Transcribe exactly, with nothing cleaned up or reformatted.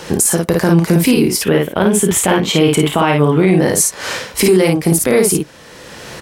have become confused with unsubstantiated viral rumors, fueling conspiracy